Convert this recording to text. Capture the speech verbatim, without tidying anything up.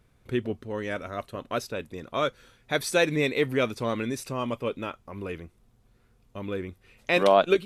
people pouring out at halftime. I stayed at the end. I have stayed in the end every other time, and this time I thought, nah, I'm leaving. I'm leaving. And right. look,